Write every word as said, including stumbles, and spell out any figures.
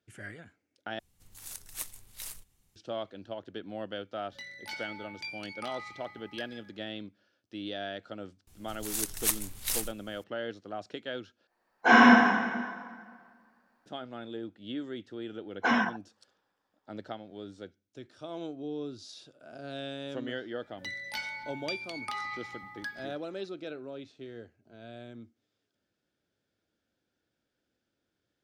Fair, yeah. I talk and talked a bit more about that, expounded on his point, and also talked about the ending of the game, the uh, kind of manner with which Dublin pulled down the Mayo players at the last kick out. Timeline, Luke, you retweeted it with a comment, and the comment was... Uh, the comment was... Um, from your, your comment. Oh, my comment? Just for the, the, uh, well, I may as well get it right here. Um...